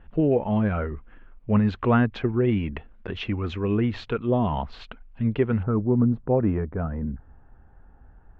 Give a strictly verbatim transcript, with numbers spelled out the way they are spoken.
Poor Io! One is glad to read that she was released at last and given her woman's body again.